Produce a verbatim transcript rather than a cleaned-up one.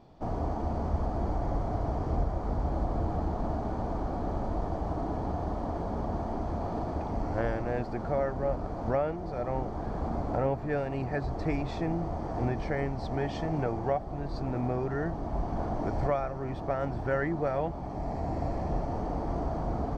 And as the car run, runs, I don't, I don't feel any hesitation in the transmission, no roughness in the motor. The throttle responds very well.